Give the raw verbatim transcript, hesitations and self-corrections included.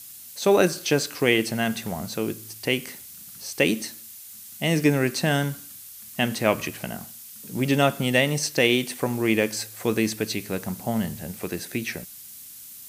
So let's just create an empty one. So it take state and it's going to return empty object for now. We do not need any state from Redux for this particular component and for this feature.